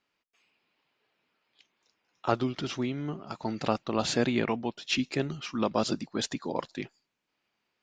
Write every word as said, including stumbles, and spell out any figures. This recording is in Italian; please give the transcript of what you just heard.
Adult Swim ha contratto la serie Robot Chicken sulla base di questi corti.